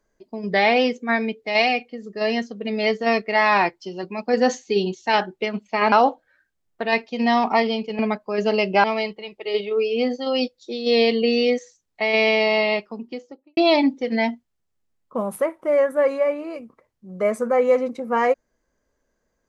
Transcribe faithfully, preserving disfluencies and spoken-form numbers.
com dez marmitex ganha sobremesa grátis, alguma coisa assim, sabe? Pensar para que não a gente numa coisa legal não entre em prejuízo e que eles é, conquistem o cliente, né? Com certeza. E aí, dessa daí a gente vai